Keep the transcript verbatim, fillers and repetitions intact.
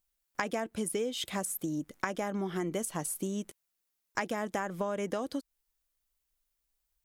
اگر پزشک هستید، اگر مهندس هستید، اگر در واردات و